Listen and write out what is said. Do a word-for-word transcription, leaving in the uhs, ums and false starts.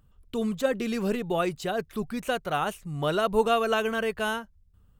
तुमच्या डिलिव्हरी बॉयच्या चुकीचा त्रास मला भोगावा लागणारे का?